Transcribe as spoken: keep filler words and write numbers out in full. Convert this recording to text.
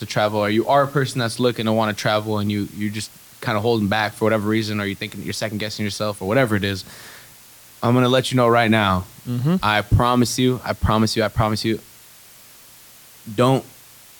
to travel, or you are a person that's looking to want to travel and you you just kind of holding back for whatever reason, or you're thinking you're second guessing yourself or whatever it is, I'm gonna let you know right now. Mm-hmm. I promise you, I promise you, I promise you. Don't